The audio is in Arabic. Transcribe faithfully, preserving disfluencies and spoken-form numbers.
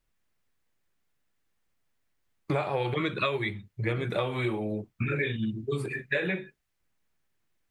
لا هو جامد قوي، جامد قوي، وكمان الجزء الثالث